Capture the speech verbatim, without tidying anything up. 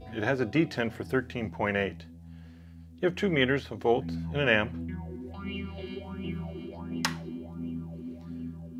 It has a D ten for thirteen point eight. You have two meters, a volt, and an amp.